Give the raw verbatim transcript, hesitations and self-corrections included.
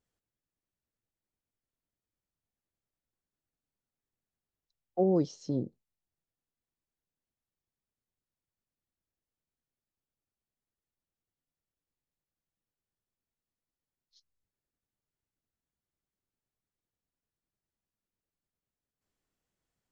Uy, sí.